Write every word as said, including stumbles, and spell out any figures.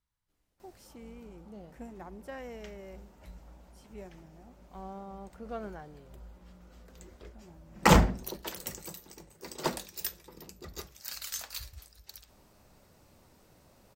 혹시 네. 그 남자의 집이었나요? 아, 그거는 아니에요. 그건 아니에요.